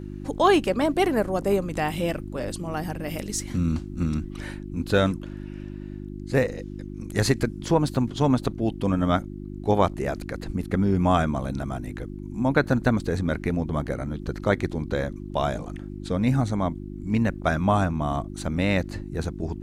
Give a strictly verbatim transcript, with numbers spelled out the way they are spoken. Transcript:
Oikein, meidän perinneruoat ei ole mitään herkkuja, jos me ollaan ihan rehellisiä. Mm, mm. Se on, se, ja sitten Suomesta, Suomesta puuttunut nämä kovat jätkät, mitkä myy maailmalle nämä. Niin kuin, mä oon käyttänyt tämmöistä esimerkkiä muutaman kerran nyt, että kaikki tuntee Paelan. Se on ihan sama, minne päin maailmaa sä meet ja sä puhut